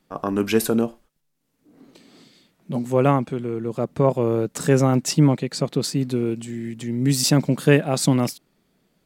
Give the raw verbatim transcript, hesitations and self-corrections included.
un objet sonore. Donc voilà un peu le, le rapport euh, très intime en quelque sorte aussi de, du, du musicien concret à son instrument.